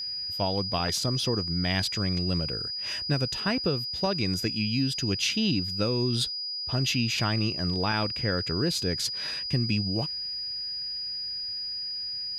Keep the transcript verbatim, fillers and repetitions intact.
followed by some sort of mastering limiter. Now, the type of plugins that you use to achieve those punchy, shiny, and loud characteristics can be